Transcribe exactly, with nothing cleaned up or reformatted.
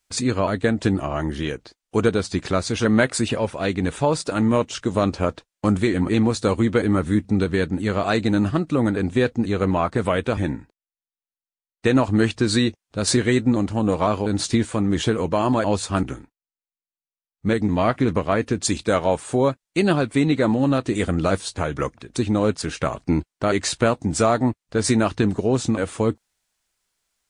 sie ihre Agentin arrangiert, oder dass die klassische Mac sich auf eigene Faust an Merch gewandt hat, und W M E muss darüber immer wütender werden. Ihre eigenen Handlungen entwerten ihre Marke weiterhin. Dennoch möchte sie, dass sie Reden und Honorare im Stil von Michelle Obama aushandeln. Meghan Markle bereitet sich darauf vor, innerhalb weniger Monate ihren Lifestyle-Blog sich neu zu starten, da Experten sagen, dass sie nach dem großen Erfolg